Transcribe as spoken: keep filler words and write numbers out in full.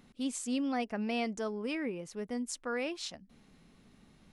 He seemed like a man delirious with inspiration.